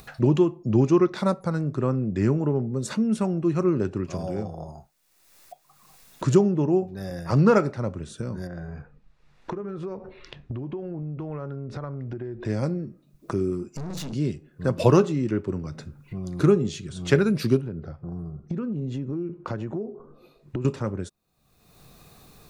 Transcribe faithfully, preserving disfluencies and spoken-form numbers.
노조, 노조를 탄압하는 그런 내용으로 보면 삼성도 혀를 내두를 정도예요. 어. 그 정도로 네. 악랄하게 탄압을 했어요. 네. 그러면서 노동운동을 하는 사람들에 대한 그 인식이 그냥 음. 버러지를 보는 것 같은 음. 그런 인식이었어요. 음. 쟤네들은 죽여도 된다. 음. 이런 인식을 가지고 노조 탄압을 했어요.